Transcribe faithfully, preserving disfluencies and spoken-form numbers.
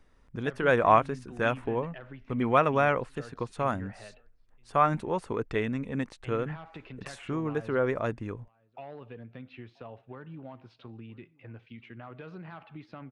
The literary artist, therefore, will be well aware of physical science, science also attaining in its turn its true literary ideal. All of it and think to yourself, where do you want this to lead in the future? Now, it doesn't have to be some